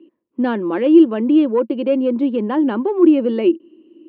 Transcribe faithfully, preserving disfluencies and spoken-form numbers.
நான் மழையில் வண்டியை ஓட்டுகிறேன் என்று என்னால் நம்ப முடியவில்லை.